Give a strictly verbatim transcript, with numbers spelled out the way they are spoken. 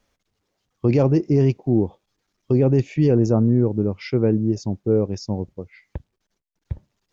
Regardez Héricourt, regardez fuir les armures de leurs chevaliers sans peur et sans reproche.